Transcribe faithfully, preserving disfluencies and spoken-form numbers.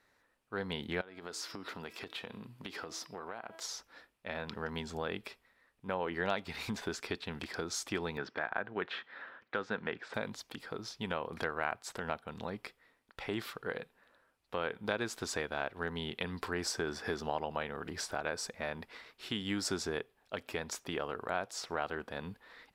Remy, you gotta give us food from the kitchen because we're rats. And Remy's like, no, you're not getting into this kitchen because stealing is bad, which doesn't make sense because, you know, they're rats. They're not gonna like pay for it. But that is to say that Remy embraces his model minority status and he uses it against the other rats rather than